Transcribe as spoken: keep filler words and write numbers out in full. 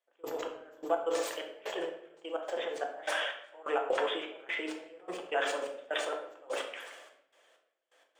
que hubo debates iniciativas presentadas por la oposición, sí, y las feministas, por ejemplo.